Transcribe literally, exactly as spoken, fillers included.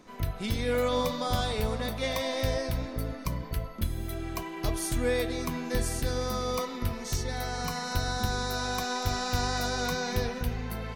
Here on my own again, up straight in the sun.